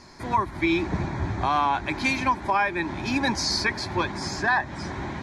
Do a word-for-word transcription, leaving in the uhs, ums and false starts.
four feet, uh, occasional five and even six foot sets.